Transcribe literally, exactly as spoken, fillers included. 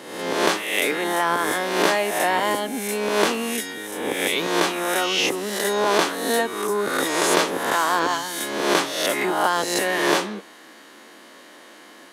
เวลาอะไรแบบนี้ไม่มีเราชูตลอดและพูดสบตาผิวปากเธอ